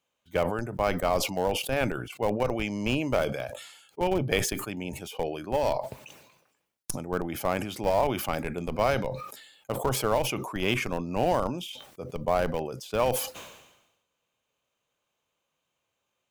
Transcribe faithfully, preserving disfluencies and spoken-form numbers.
governed by God's moral standards. Well, what do we mean by that? Well, we basically mean his holy law. And where do we find his law? We find it in the Bible. Of course, there are also creational norms that the Bible itself